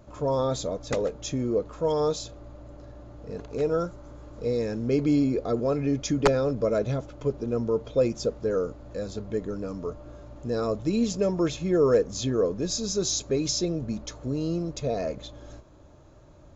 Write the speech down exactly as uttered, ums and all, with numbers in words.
cross. I'll tell it two across and enter. And maybe I want to do two down, but I'd have to put the number of plates up there as a bigger number. Now these numbers here are at zero. This is the spacing between tags.